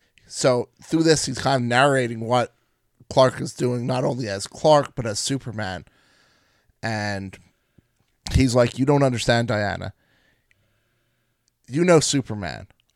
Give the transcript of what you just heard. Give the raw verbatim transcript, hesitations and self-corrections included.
So through this, he's kind of narrating what Clark is doing, not only as Clark, but as Superman. And he's like, you don't understand, Diana. You know Superman.